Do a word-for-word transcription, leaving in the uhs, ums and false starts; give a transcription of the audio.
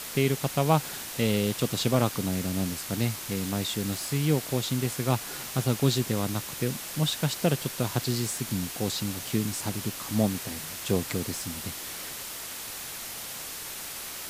っている方は、えー、ちょっとしばらくの間なんですかね、えー、毎週の水曜更新ですが、朝ごじではなくて、もしかしたらちょっとはちじ過ぎに更新が急にされるかもみたいな状況ですので、